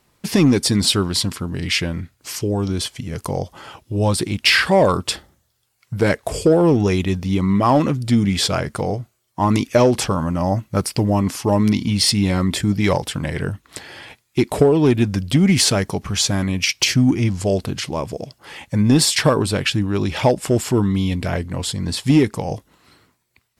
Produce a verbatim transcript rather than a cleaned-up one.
The thing that's in service information for this vehicle was a chart that correlated the amount of duty cycle on the L terminal, that's the one from the E C M to the alternator. It correlated the duty cycle percentage to a voltage level. And this chart was actually really helpful for me in diagnosing this vehicle.